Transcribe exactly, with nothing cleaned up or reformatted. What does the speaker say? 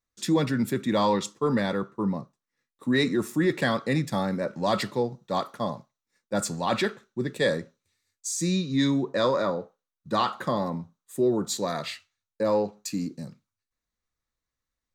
two hundred fifty dollars per matter per month. Create your free account anytime at logical dot com. That's logic with a K, C U L L dot com forward slash L T N.